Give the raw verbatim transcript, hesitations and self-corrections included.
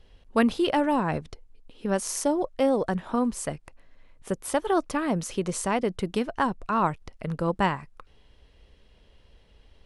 When he arrived, he was so ill and homesick that several times he decided to give up art and go back.